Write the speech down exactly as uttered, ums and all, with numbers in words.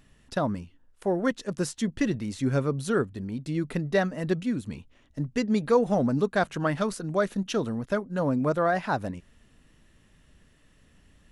Tell me, for which of the stupidities you have observed in me do you condemn and abuse me, and bid me go home and look after my house and wife and children without knowing whether I have any?